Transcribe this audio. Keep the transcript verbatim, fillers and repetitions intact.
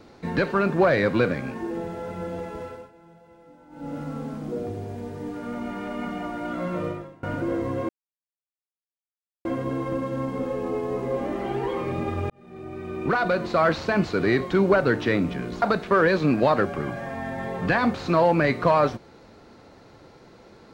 different way of living. Rabbits are sensitive to weather changes. Rabbit fur isn't waterproof. Damp snow may cause